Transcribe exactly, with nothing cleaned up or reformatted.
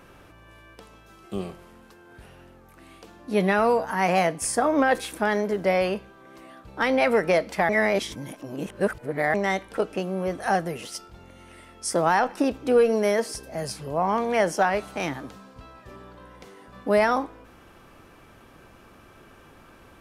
Mm. You know, I had so much fun today. I never get tired of that cooking with others. So I'll keep doing this as long as I can. Well,